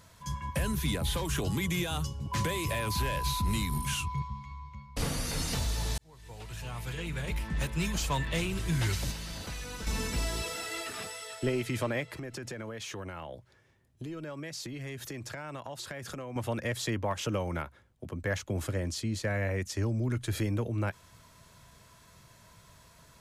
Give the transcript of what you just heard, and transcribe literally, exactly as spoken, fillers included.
En via social media B R zes Nieuws. Bodegraven Reewijk, het nieuws van één uur. Levi van Eck met het N O S-journaal. Lionel Messi heeft in tranen afscheid genomen van F C Barcelona. Op een persconferentie zei hij het heel moeilijk te vinden om naar